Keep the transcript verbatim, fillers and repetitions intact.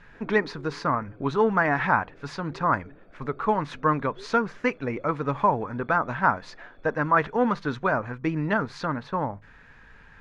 A glimpse of the sun was all Maya had for some time, for the corn sprung up so thickly over the hole and about the house that there might almost as well have been no sun at all.